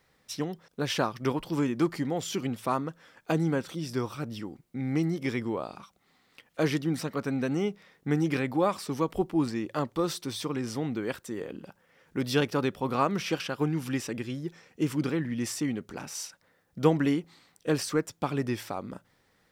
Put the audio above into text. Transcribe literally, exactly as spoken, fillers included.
La charge de retrouver des documents sur une femme, animatrice de radio, Ménie Grégoire. Âgée d'une cinquantaine d'années, Ménie Grégoire se voit proposer un poste sur les ondes de R T L. Le directeur des programmes cherche à renouveler sa grille et voudrait lui laisser une place. D'emblée, elle souhaite parler des femmes.